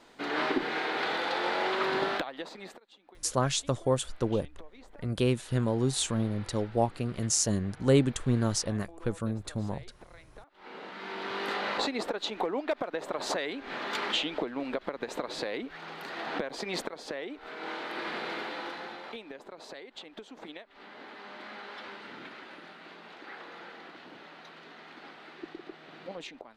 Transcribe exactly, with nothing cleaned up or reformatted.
slashed the horse with the whip, and gave him a loose rein until walking and send lay between us and that quivering tumult. Sinistra cinque lunga per destra sei, cinque lunga per destra sei, per sinistra sei, in destra sei, cento su fine. uno cinquanta.